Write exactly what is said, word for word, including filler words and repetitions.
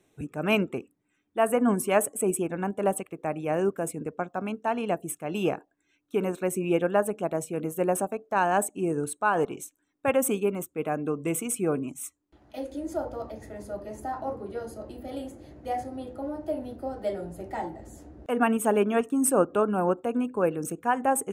Lógicamente, las denuncias se hicieron ante la Secretaría de Educación Departamental y la Fiscalía, quienes recibieron las declaraciones de las afectadas y de dos padres, pero siguen esperando decisiones. Elkin Soto expresó que está orgulloso y feliz de asumir como técnico del Once Caldas. El manizaleño Elkin Soto, nuevo técnico del Once Caldas,